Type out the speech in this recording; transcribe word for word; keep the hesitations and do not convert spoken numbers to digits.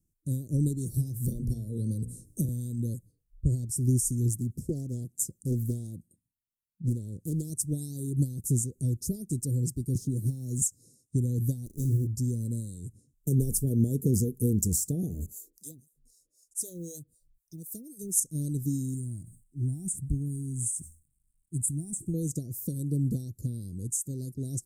uh, or maybe half vampire women, and uh, perhaps Lucy is the product of that, you know, and that's why Max is attracted to her, is because she has, you know, that in her D N A. And that's why Michael's into Star. Yeah. So, uh, I found this on the uh, Lost Boys, it's lost boys dot fandom dot com. It's the, like, Lost